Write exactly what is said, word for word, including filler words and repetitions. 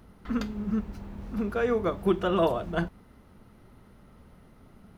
มันก็อยู่กับคุณตลอดนะ